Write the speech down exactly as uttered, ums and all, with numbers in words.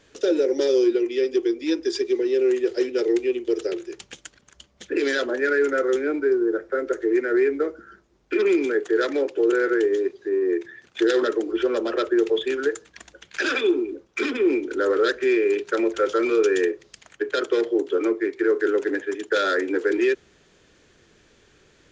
está el armado de la unidad independiente? Sé que mañana hay una reunión importante. Sí, mira, mañana hay una reunión de, de las tantas que viene habiendo. Esperamos poder este, llegar a una conclusión lo más rápido posible. La verdad que estamos tratando de, de estar todos juntos, ¿no? Que creo que es lo que necesita Independiente.